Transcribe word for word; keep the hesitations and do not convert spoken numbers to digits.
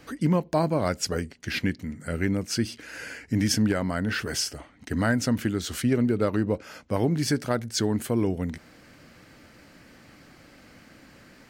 immer Barbara-Zweige geschnitten, erinnert sich in diesem Jahr meine Schwester. Gemeinsam philosophieren wir darüber, warum diese Tradition verloren geht.